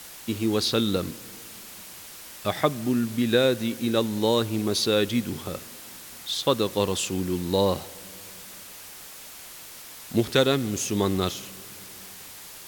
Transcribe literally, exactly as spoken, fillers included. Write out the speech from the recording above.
وسلم أحب البلاد إلى الله مساجدها صدق Resulullah. Muhterem Müslümanlar,